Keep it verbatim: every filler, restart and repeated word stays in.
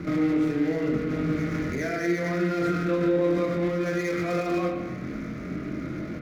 المسلمون يا أيها الناس اتقوا ربكم الذي خلقكم